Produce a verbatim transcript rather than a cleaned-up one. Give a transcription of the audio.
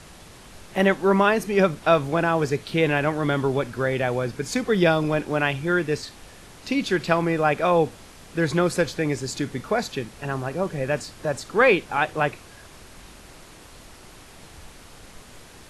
And it reminds me of, of when I was a kid, and I don't remember what grade I was, but super young when, when I hear this teacher tell me, like, oh, there's no such thing as a stupid question. And I'm like, okay, that's that's great. I like